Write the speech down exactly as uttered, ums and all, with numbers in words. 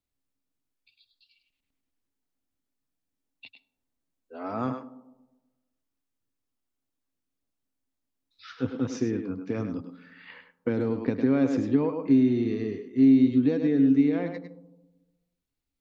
Ya. Sí, te entiendo. Pero, ¿qué te iba a decir yo? Y, y Juliet, y el día